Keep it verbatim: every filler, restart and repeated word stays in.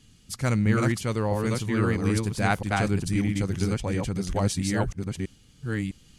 It's kind of mirror each other offensively, or at least adapt each other to beat each other, because they play each other twice a year. Very